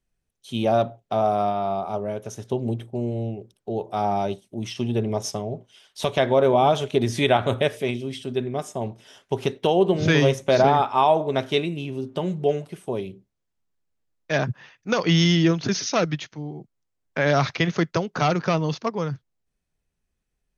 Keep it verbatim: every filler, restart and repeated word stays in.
que a, a, a Riot acertou muito com o, a, o estúdio de animação. Só que agora eu acho que eles viraram reféns do estúdio de animação. Porque todo mundo vai Sim, sim. esperar algo naquele nível tão bom que foi. É. Não, e eu não sei se você sabe, tipo, é, a Arcane foi tão caro que ela não se pagou, né?